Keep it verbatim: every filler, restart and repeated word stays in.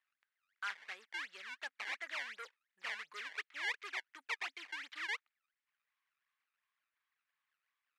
ఆ సైకిల్ ఎంత పాతగా ఉందో దాని గొలుసు పూర్తిగా తుప్పు పట్టేసింది చూడు.